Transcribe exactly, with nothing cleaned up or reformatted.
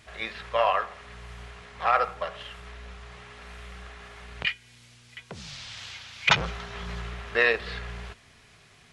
is called Bharatvarsh. This